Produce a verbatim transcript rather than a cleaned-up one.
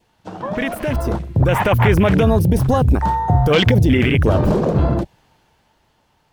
Представьте, доставка из Макдональдс бесплатна. Только в Delivery Club.